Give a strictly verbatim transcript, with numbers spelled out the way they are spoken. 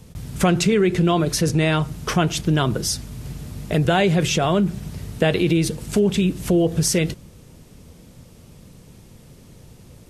Frontier Economics has now crunched the numbers, and they have shown that it is forty-four percent